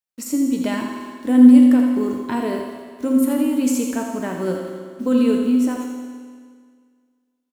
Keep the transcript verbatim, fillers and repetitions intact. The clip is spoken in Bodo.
देरसिन बिदा रणधीर कापुर आरो रुंसारि ऋषि कापुराबो बलिउडनि जाफुंसार